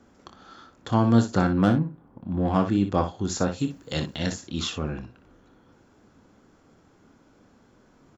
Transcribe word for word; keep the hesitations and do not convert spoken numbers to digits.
Thomas Dunman, Mohavi Bahu Sahib, and S. Iswaran.